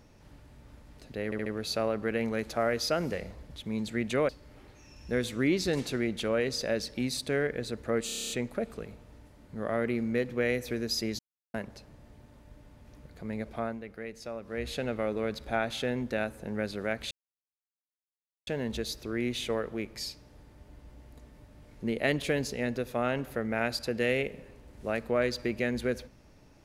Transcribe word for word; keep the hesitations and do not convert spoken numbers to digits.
Today we're celebrating Laetare Sunday, which means rejoice. There's reason to rejoice as Easter is approaching quickly. We're already midway through the season of Lent. We're coming upon the great celebration of our Lord's Passion, death, and resurrection in just three short weeks. And the entrance antiphon for Mass today likewise begins with